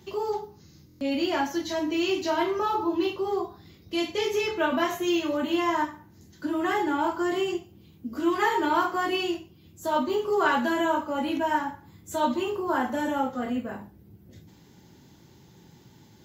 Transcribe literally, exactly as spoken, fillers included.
फेरी आसुछंती जन्मभूमि को केते जे प्रवासी ओडिया घृणा न करी घृणा न करी सभी को आदर करिबा सभी को आदर करिबा।